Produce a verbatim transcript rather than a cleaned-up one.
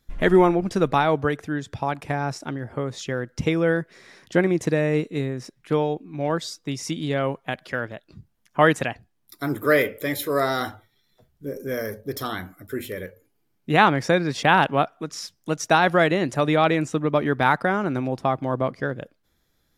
Hey everyone, welcome to the Bio Breakthroughs podcast. I'm your host, Jared Taylor. Joining me today is Joel Morse, the C E O at Curavet. How are you today? I'm great. Thanks for uh, the, the the time. I appreciate it. Yeah, I'm excited to chat. Well, let's let's dive right in. Tell the audience a little bit about your background, and then we'll talk more about Curavet.